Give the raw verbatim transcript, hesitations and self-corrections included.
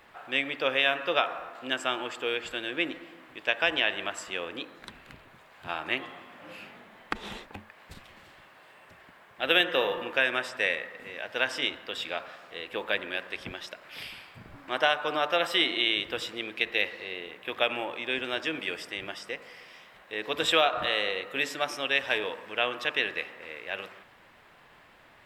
恵みと平安とが皆さんお一人お一人の上に豊かにありますように。アーメン。アドベントを迎えまして、新しい年が教会にもやってきました。またこの新しい年に向けて教会もいろいろな準備をしていまして、今年はクリスマスの礼拝をブラウンチャペルでやる